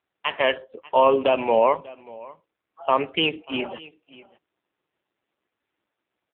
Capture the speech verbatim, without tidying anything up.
matters all the more. Something is